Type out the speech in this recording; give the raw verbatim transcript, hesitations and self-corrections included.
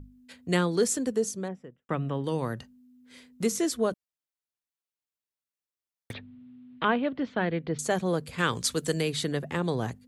Now listen to this message from the Lord. This is what I have decided to settle accounts with the nation of Amalek.